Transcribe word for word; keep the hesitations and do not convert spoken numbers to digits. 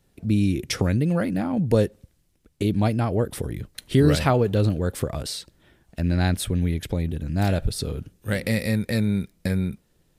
be trending right now, but it might not work for you. Here's right. how it doesn't work for us. And then that's when we explained it in that episode. Right. And, and, and, and